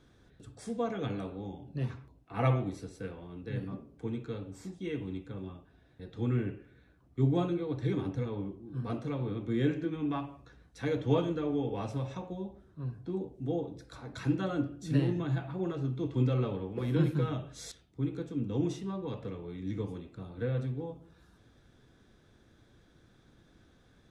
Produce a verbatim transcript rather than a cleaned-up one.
쿠바를 가려고 네. 막 알아보고 있었어요. 근데 네. 막 보니까 후기에 보니까 막 돈을 요구하는 경우가 되게 많더라고요. 음. 많더라고요. 뭐 예를 들면 막 자기가 도와준다고 와서 하고 음. 또 뭐 간단한 질문만 네. 하고 나서 또 돈 달라고 그러고 막 이러니까 보니까 좀 너무 심한 것 같더라고요. 읽어보니까. 그래가지고